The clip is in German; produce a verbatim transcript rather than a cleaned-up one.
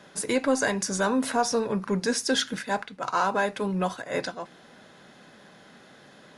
Das Epos eine Zusammenfassung und buddhistisch gefärbte Bearbeitung noch älterer